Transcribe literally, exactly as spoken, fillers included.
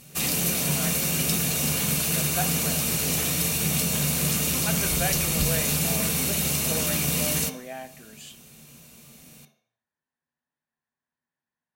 I'm just backing away our liquid chlorine reactors.